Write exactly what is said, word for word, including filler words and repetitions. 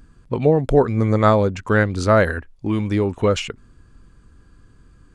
But more important than the knowledge Graham desired loomed the old question.